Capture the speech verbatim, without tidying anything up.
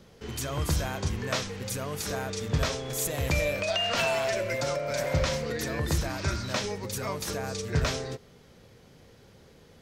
It don't stop, you know, it don't stop, you know. I said hip hop, it don't stop, you know, it don't stop, you know.